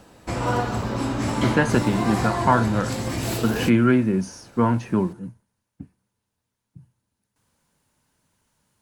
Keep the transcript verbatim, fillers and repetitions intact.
Necessity is a hard nurse, but she raises strong children.